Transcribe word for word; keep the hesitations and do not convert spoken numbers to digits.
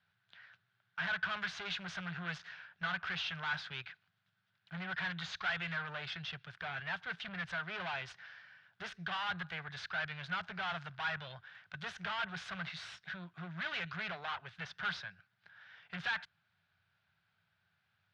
I had a conversation with someone who was not a Christian last week, and they were kind of describing their relationship with God. And after a few minutes, I realized this God that they were describing was not the God of the Bible, but this God was someone who, who, who really agreed a lot with this person. In fact,